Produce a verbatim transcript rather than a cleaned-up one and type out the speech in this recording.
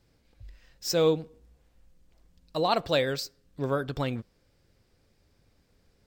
So a lot of players revert to playing